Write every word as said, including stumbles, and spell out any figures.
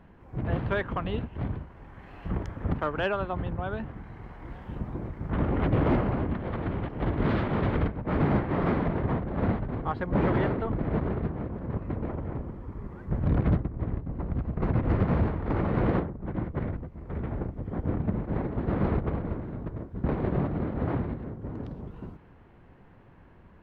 Esto es Conil, febrero de dos mil nueve. Hace mucho viento.